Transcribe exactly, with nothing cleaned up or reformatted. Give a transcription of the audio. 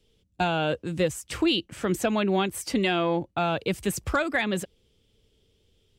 uh, this tweet from someone who wants to know uh, if this program is